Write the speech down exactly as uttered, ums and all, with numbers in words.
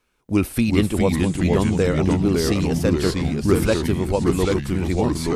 will feed into what's going to be done there, and we will see a centre reflective of what the local community wants.